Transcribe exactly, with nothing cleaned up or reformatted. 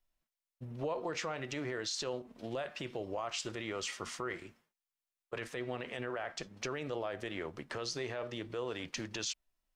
what we're trying to do here is still let people watch the videos for free. But if they want to interact during the live video, because they have the ability to dis